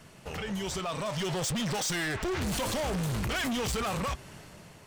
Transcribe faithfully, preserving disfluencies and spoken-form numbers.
Premios de la Radio dos mil doce punto com. Premios de la Radio.